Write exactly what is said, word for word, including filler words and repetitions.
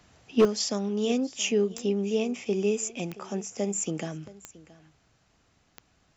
Yeo Song Nian, Chew Ghim Lian Phyllis and Constance Singam.